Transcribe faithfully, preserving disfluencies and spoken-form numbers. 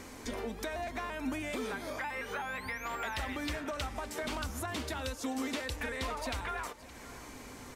Ustedes caen bien. La calle sabe que no la están viviendo la parte más ancha de su vida estrecha.